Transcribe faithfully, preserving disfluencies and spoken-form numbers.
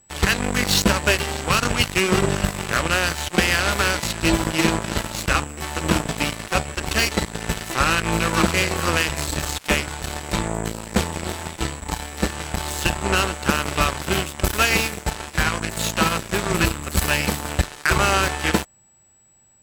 Can we stop it? What do we do? Don't ask me, I'm asking you. Stop the movie, cut the tape, find a rocket, let's escape. Sitting on a time bomb, who's to blame? How did it start? Who lit the flame? Am I guilty?